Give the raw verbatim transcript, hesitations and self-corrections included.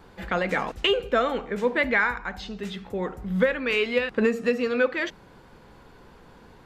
Ficar legal. Então, eu vou pegar a tinta de cor vermelha, fazer esse desenho no meu queixo.